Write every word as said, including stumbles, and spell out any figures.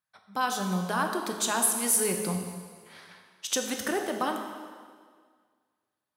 Бажану дату та час візиту. Щоб відкрити банк